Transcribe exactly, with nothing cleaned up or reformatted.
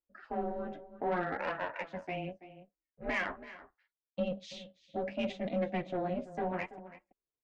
code, or uh, I should say map each location individually. So when I